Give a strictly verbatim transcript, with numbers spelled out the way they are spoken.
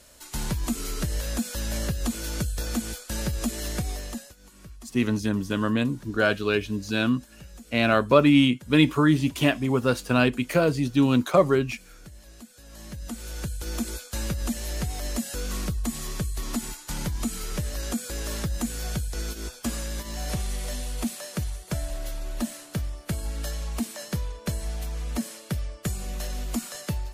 Steven Zim Zimmerman. Congratulations, Zim. And our buddy Vinny Parisi can't be with us tonight because he's doing coverage